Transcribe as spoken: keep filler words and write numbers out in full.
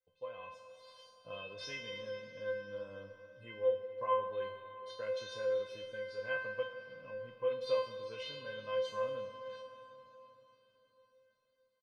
playoffs uh, this evening, and, and uh, he will probably scratch his head at a few things that happened. But you know, he put himself in position, made a nice run, and